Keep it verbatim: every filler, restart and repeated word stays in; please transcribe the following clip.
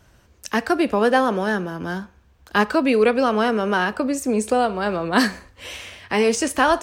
Ako by povedala moja mama? Ako by urobila moja mama? Ako by si myslela moja mama? A ešte stále